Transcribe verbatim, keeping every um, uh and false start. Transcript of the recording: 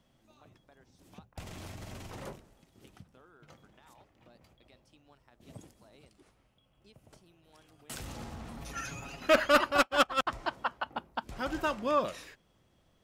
much better spot. Take third for now, but again, Team One have yet to play, and if Team One wins, how did that work?